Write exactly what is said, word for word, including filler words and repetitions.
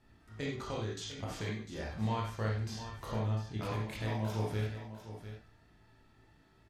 In college, I think, yeah, my friend Connor, he came off of it.